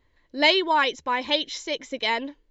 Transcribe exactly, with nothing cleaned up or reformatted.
Lay white by H six again.